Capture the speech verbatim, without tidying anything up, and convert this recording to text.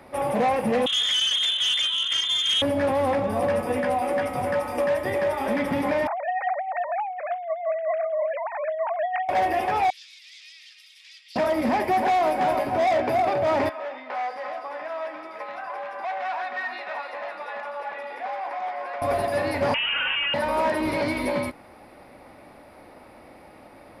Radhe